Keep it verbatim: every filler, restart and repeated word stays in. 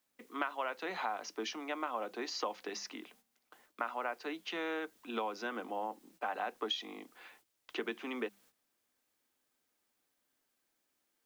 مهارت‌هایی هست بهشون میگن مهارت‌های سافت اسکیل، مهارت‌هایی که لازمه ما بلد باشیم که بتونیم به